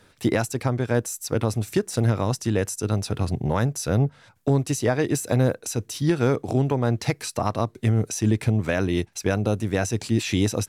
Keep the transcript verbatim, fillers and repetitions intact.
Die erste kam bereits zweitausendvierzehn heraus, die letzte dann zweitausendneunzehn. Und die Serie ist eine Satire rund um ein Tech-Startup im Silicon Valley. Es werden da diverse Klischees aus